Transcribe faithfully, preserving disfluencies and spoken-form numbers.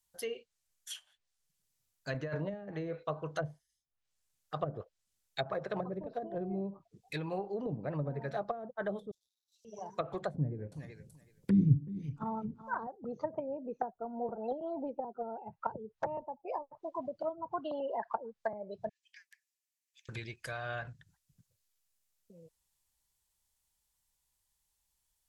sih ngajarnya di fakultas apa tuh? Apa itu kan matematika kan ilmu ilmu umum kan matematika apa ada khusus iya. fakultasnya gitu? Um, bisa sih, bisa ke murni, bisa ke F K I P, tapi aku kebetulan aku di F K I P di pendidikan.